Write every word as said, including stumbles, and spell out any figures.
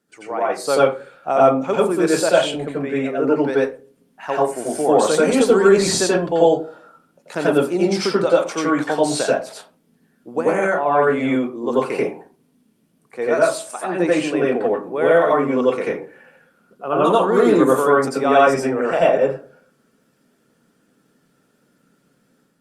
to write. So um, hopefully this session can be a little bit helpful for us. So here's a really simple kind of introductory concept. Where are you looking? Okay, that's foundationally important. Where are you looking? And I'm not really referring to the eyes in your head.